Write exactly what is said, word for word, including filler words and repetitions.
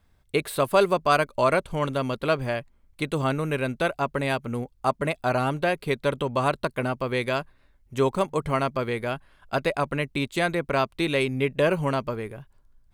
ਇੱਕ ਸਫਲ ਵਪਾਰਕ ਔਰਤ ਹੋਣ ਦਾ ਮਤਲਬ ਹੈ ਕਿ ਤੁਹਾਨੂੰ ਨਿਰੰਤਰ ਆਪਣੇ ਆਪ ਨੂੰ ਆਪਣੇ ਆਰਾਮਦਾਇਕ ਖੇਤਰ ਤੋਂ ਬਾਹਰ ਧੱਕਣਾ ਪਵੇਗਾ, ਜੋਖ਼ਮ ਉਠਾਉਣਾ ਪਵੇਗਾ ਅਤੇ ਆਪਣੇ ਟੀਚਿਆਂ ਦੇ ਪ੍ਰਾਪਤੀ ਲਈ ਨਿਡਰ ਹੋਣਾ ਪਵੇਗਾ।